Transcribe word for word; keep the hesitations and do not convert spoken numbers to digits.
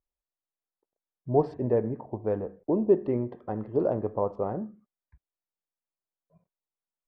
Muss in der Mikrowelle unbedingt ein Grill eingebaut sein?